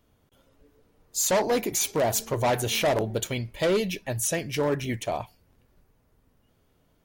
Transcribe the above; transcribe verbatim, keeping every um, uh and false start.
Salt Lake Express provides a shuttle between Page and Saint George, Utah.